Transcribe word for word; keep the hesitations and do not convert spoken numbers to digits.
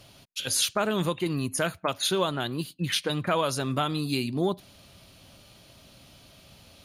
Przez szparę w okiennicach patrzyła na nich i szczękała zębami jej młot